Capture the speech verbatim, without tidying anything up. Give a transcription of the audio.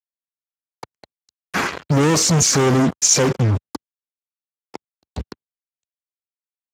Yours sincerely, Satan.